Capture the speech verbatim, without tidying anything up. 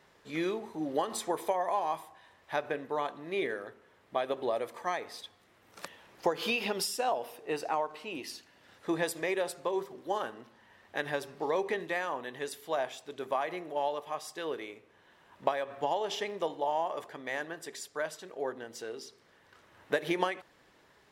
You who once were far off have been brought near by the blood of Christ. For he himself is our peace, who has made us both one and has broken down in his flesh the dividing wall of hostility by abolishing the law of commandments expressed in ordinances, that he might